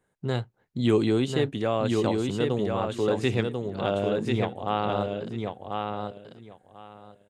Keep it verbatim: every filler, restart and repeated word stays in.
那有有一些比较有有一些比较小型的动物吗？除了这些呃鸟啊鸟啊鸟啊。